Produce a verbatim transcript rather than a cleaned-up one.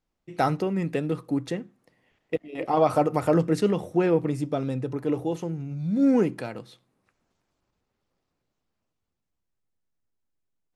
tanto Nintendo escuche eh, a bajar, bajar los precios de los juegos principalmente, porque los juegos son muy caros.